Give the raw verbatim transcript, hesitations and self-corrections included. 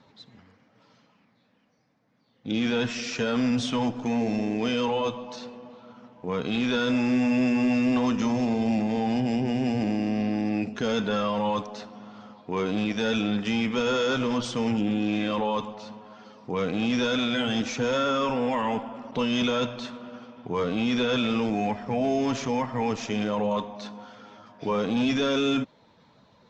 إذا الشمس كورت وإذا النجوم انكدرت وإذا الجبال سيرت وإذا العشار عطلت وإذا الوحوش حشرت وإذا